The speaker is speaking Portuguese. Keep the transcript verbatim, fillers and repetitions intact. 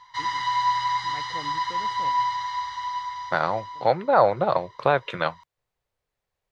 Mas come de toda forma. Não, como não? Não, claro que não.